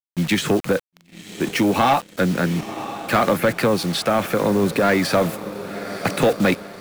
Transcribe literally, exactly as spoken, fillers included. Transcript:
you just hope that, that Joe Hart and, and Carter Vickers and Starfelt and those guys have a top night